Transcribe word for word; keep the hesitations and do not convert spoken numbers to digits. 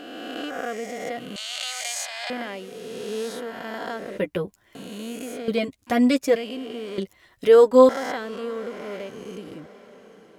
പ്പെട്ടു. സൂര്യൻ തന്റെ ചിറകിൽ രോഗോപശാന്തിയോടുകൂടെ ഉദിക്കും.